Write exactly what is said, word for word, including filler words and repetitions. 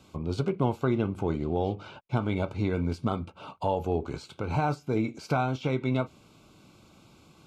There's a bit more freedom for you all coming up here in this month of August. But how's the stars shaping up?